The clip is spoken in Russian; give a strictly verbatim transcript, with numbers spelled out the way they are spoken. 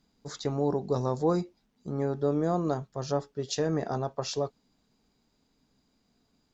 Тимуру головой и, недоуменно пожав плечами, она пошла к выходу.